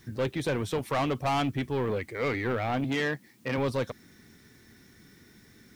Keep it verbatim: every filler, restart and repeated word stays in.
like you said, it was so frowned upon. People were like, "Oh, you're on here," and it was like